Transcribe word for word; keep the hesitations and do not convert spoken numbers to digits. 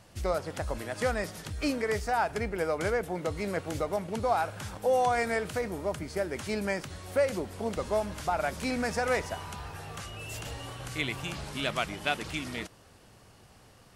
Todas estas combinaciones, ingresa a doble u doble u doble u punto quilmes punto com punto ar o en el Facebook oficial de Quilmes, facebook punto com barra Quilmes Cerveza. Elegí la variedad de Quilmes.